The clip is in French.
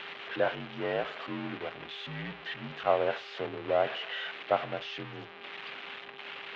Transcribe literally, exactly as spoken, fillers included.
La rivière coule vers le sud, puis traverse le lac par Macheneau.